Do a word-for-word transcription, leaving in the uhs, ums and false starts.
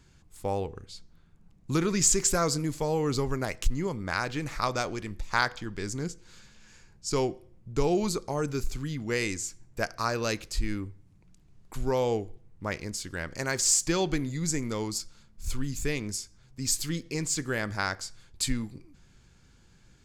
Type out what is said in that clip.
followers. Literally six thousand new followers overnight. Can you imagine how that would impact your business? So those are the three ways that I like to grow my Instagram. And I've still been using those three things, these three Instagram hacks to